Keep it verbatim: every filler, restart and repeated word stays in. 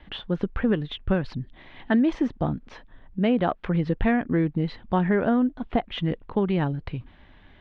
was a privileged person, and Missus Bunce made up for his apparent rudeness by her own affectionate cordiality.